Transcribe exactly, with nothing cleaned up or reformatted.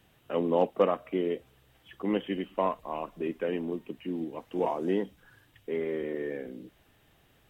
è un'opera che, siccome si rifà a dei temi molto più attuali, e